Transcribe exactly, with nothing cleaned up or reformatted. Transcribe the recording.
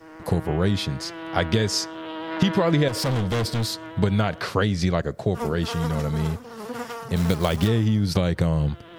corporations. I guess he probably has some investors, but not crazy like a corporation, you know what I mean? And but like, yeah, he was like, um,